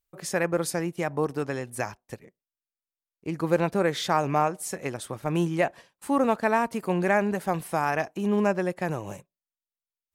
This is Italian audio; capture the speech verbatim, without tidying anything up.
che sarebbero saliti a bordo delle zattere. Il governatore Charles Maltz e la sua famiglia furono calati con grande fanfara in una delle canoe.